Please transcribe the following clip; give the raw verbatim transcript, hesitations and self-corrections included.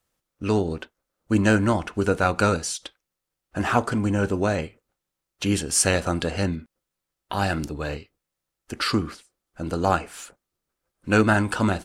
Lord, we know not whither thou goest, and how can we know the way? Jesus saith unto him, I am the way, the truth, and the life. No man cometh